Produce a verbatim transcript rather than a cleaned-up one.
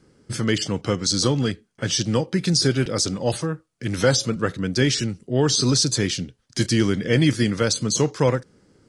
Informational purposes only and should not be considered as an offer, investment recommendation, or solicitation to deal in any of the investments or products